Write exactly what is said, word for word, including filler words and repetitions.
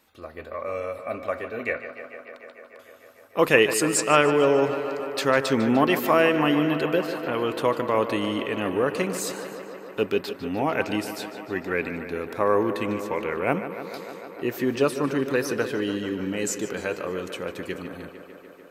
plug it, uh, unplug it again. Okay, since I will try to modify my unit a bit, I will talk about the inner workings a bit more, at least regarding the power routing for the RAM. If you just want to replace the battery, you may skip ahead. I will try to give an